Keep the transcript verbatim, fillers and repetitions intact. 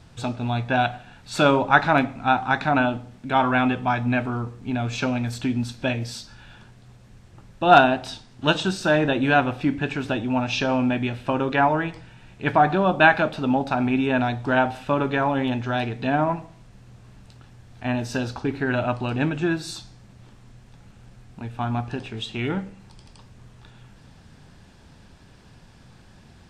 something like that. So I kind of I, I kind of got around it by never, you know, showing a student's face. But let's just say that you have a few pictures that you want to show in maybe a photo gallery. If I go back up to the multimedia and I grab photo gallery and drag it down, and it says click here to upload images. Let me find my pictures here.